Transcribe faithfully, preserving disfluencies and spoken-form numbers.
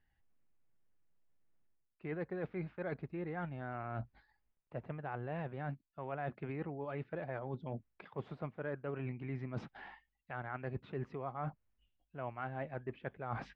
كده كده في فرق كتير يعني، آه، تعتمد على اللاعب. يعني هو لاعب كبير واي فرق هيعوزه، خصوصا فرق الدوري الانجليزي مثلا. يعني عندك تشيلسي واقعه، لو معاه هيأدي بشكل احسن.